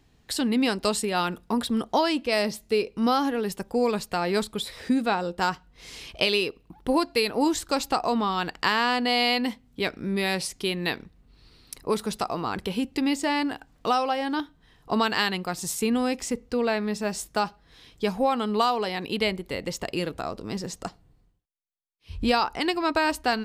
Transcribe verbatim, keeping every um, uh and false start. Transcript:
Sun nimi on tosiaan, onko mun oikeasti mahdollista kuulostaa joskus hyvältä? Eli puhuttiin uskosta omaan ääneen ja myöskin uskosta omaan kehittymiseen laulajana, oman äänen kanssa sinuiksi tulemisesta ja huonon laulajan identiteetistä irtautumisesta. Ja ennen kuin mä päästän